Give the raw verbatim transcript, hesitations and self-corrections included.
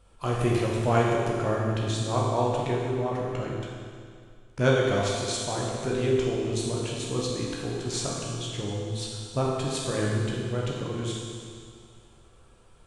I think you'll find that the garment is not altogether watertight. Then Augustus, finding that he had told as much as was needful to Septimus Jones, left his friend and went about his